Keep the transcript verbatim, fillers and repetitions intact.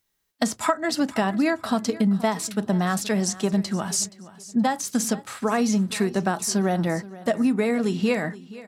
As partners with God, we are called to invest what the Master has given to us. That's the surprising truth about surrender that we rarely hear.